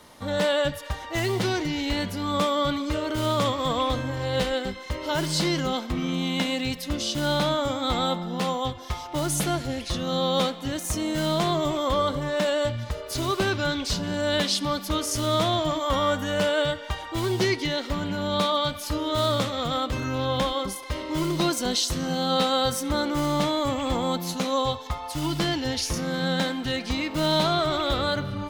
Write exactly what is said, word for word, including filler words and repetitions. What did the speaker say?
انگاری دنیا راهه، هرچی راه میری تو شبها باسته جاده سیاهه. تو ببند چشماتو ساده، اون دیگه حالا تو ابراست. اون گذشته از من و تو، تو دلش زندگی برپا.